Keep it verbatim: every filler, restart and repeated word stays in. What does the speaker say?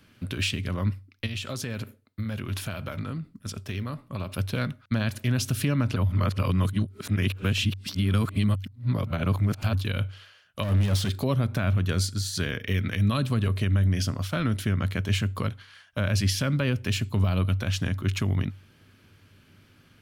jelentősége van. És azért merült fel bennem ez a téma alapvetően, mert én ezt a filmet lehomatlaudnak jóknékben síkírok, ima várok, hát ami az, hogy korhatár, hogy az, az én, én nagy vagyok, én megnézem a felnőtt filmeket, és akkor ez is szembe jött, és akkor válogatás nélkül csomó mind